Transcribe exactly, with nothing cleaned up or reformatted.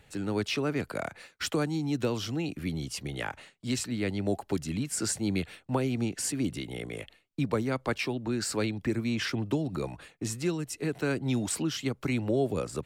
человека, что они не должны винить меня, если я не мог поделиться с ними моими сведениями, ибо я почел бы своим первейшим долгом сделать это, не услышь я прямого